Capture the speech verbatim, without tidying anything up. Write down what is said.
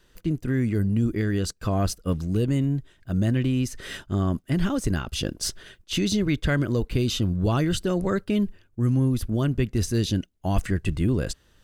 through your new area's cost of living, amenities, um, and housing options. Choosing a retirement location while you're still working removes one big decision off your to-do list.